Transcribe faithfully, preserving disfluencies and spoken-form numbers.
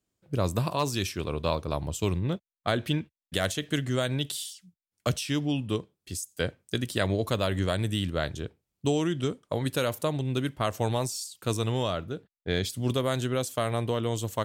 biraz daha az yaşıyorlar o dalgalanma sorununu. Alpine gerçek bir güvenlik açığı buldu pistte. Dedi ki ya bu o kadar güvenli değil bence. Doğruydu ama bir taraftan bunun da bir performans kazanımı vardı. Ee, işte burada bence biraz Fernando Alonso